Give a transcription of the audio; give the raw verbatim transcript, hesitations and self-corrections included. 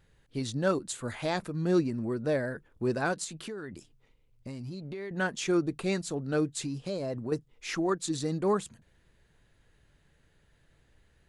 His notes for half a million were there without security, and he dared not show the canceled notes he had with Schwartz's endorsement.